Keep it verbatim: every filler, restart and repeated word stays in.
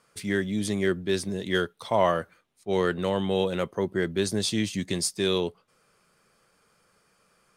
if you're using your business, your car for normal and appropriate business use, you can still